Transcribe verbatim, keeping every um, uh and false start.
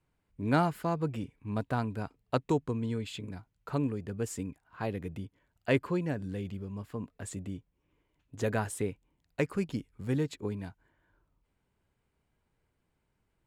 ꯉꯥ ꯐꯥꯕꯒꯤ ꯃꯇꯥꯡꯗ ꯑꯇꯣꯞꯄ ꯃꯤꯑꯣꯏꯁꯤꯡꯅ ꯈꯪꯂꯣꯏꯗꯕꯁꯤꯡ ꯍꯥꯏꯔꯒꯗꯤ ꯑꯩꯈꯣꯏꯅ ꯂꯩꯔꯤꯕ ꯃꯐꯝ ꯑꯁꯤꯗꯤ ꯖꯒꯥꯁꯦ ꯑꯩꯈꯣꯏꯒꯤ ꯚꯤꯂꯦꯖ ꯑꯣꯏꯅ